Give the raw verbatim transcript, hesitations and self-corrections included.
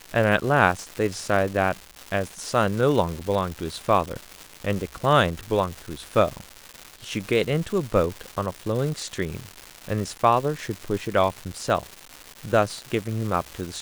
and at last they decided that, as the son no longer belonged to his father, and declined to belong to his foe, he should get into a boat on a flowing stream, and his father should push it off himself, thus giving him up to the